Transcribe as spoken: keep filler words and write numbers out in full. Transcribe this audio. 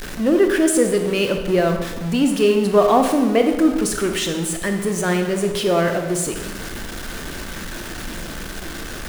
Ludicrous as it may appear, these games were often medical prescriptions and designed as a cure of the sick.